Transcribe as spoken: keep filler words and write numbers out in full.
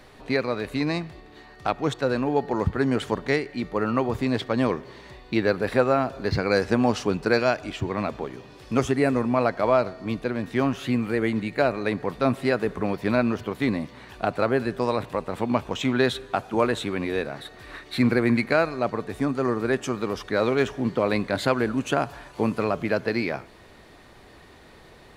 Tierra de Cine apuesta de nuevo por los premios Forqué y por el nuevo cine español, y desde Geda les agradecemos su entrega y su gran apoyo. No sería normal acabar mi intervención sin reivindicar la importancia de promocionar nuestro cine a través de todas las plataformas posibles, actuales y venideras, sin reivindicar la protección de los derechos de los creadores junto a la incansable lucha contra la piratería.